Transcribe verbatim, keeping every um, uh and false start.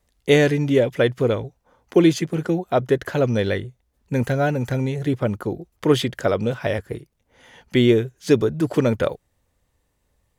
Air India फ्लाइटफोराव पलिसिफोरखौ update खालामनायलाय, नोंथाङा नोंथांनि रिफान्डखौ proceed खालामनो हायाखै। बेयो जोबोद दुखु नांथाव।